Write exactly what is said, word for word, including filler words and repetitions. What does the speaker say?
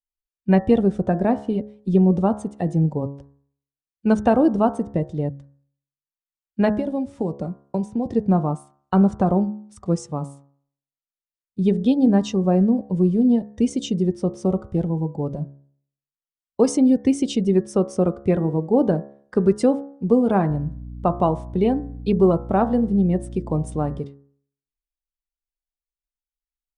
На первой фотографии ему двадцать один год. На второй двадцать пять лет. На первом фото он смотрит на вас, а на втором – сквозь вас. Евгений начал войну в июне тысяча девятьсот сорок первого года. Осенью тысяча девятьсот сорок первого года Кабытев был ранен, попал в плен и был отправлен в немецкий концлагерь.